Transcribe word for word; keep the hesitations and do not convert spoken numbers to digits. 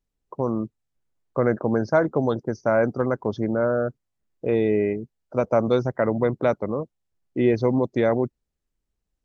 con, con el comensal, como el que está dentro de la cocina eh, tratando de sacar un buen plato, ¿no? Y eso motiva mucho